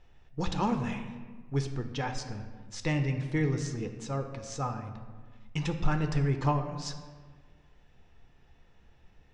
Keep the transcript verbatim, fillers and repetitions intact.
"What are they?" whispered Jaska, standing fearlessly at Sarka's side. "Interplanetary cars."